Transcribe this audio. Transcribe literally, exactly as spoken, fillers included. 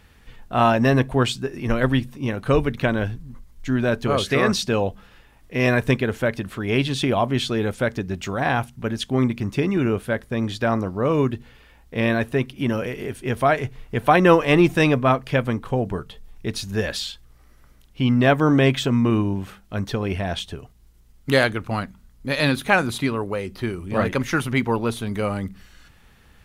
Uh, and then, of course, the, you know, every you know, COVID kind of drew that to oh, a standstill. Sure. And I think it affected free agency. Obviously, it affected the draft, but it's going to continue to affect things down the road. And I think, you know, if if I if I know anything about Kevin Colbert, it's this: he never makes a move until he has to. Yeah, good point. And it's kind of the Steeler way too. You know, right. Like I'm sure some people are listening, going,